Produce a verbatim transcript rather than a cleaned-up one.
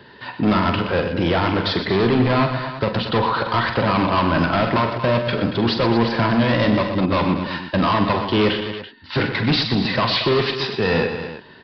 naar uh, die jaarlijkse keuring gaat, dat er toch achteraan aan mijn uitlaatpijp een toestel wordt gehangen en dat men dan een aantal keer verkwistend gas geeft. Uh,